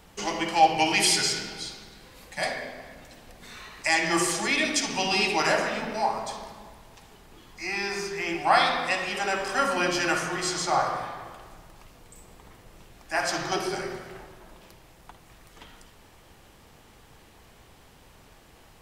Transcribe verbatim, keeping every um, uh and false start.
what we call belief systems, okay? And your freedom to believe whatever you want is a right and even a privilege in a free society. That's a good thing.